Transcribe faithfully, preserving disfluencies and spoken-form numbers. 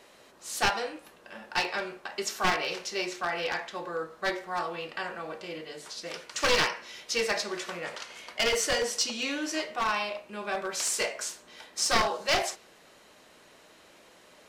seventh. I, I'm, it's Friday. Today's Friday, October, right before Halloween. I don't know what date it is today. twenty-ninth. Today's October twenty-ninth. And it says to use it by November sixth. So that's